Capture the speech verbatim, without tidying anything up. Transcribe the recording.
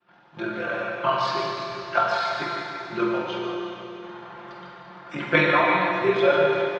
pensée artistique de Mozart. Il peint donc des œuvres